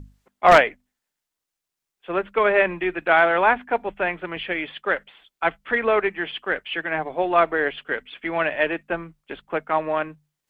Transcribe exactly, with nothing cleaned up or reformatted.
All right. So let's go ahead and do the dialer. Last couple things, let me show you scripts. I've preloaded your scripts. You're going to have a whole library of scripts. If you want to edit them, just click on one.